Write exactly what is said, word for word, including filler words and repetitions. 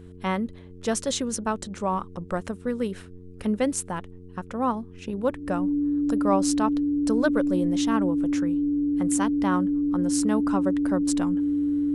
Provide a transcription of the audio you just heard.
and, just as she was about to draw a breath of relief, convinced that, after all, she would go, the girl stopped deliberately in the shadow of a tree and sat down on the snow-covered curbstone.